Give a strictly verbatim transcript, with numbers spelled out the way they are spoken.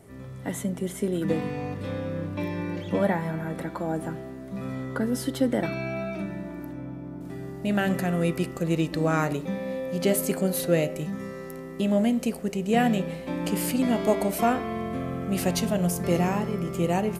è sentirsi liberi. Ora è un'altra cosa. Cosa succederà? Mi mancano i piccoli rituali, i gesti consueti, i momenti quotidiani che fino a poco fa mi facevano sperare di tirare il